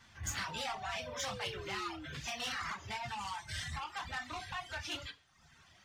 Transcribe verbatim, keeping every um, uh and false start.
สถานที่เอาไว้คุณผู้ชมไปดูได้ใช่ไหมคะแน่นอนพร้อมกับนำรูปปั้นกระทิง